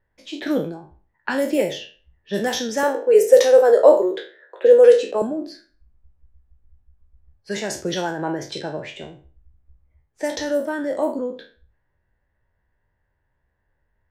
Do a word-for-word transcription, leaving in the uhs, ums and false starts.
Ci trudno, ale wiesz, że w naszym zamku jest zaczarowany ogród, który może ci pomóc? Zosia spojrzała na mamę z ciekawością. Zaczarowany ogród?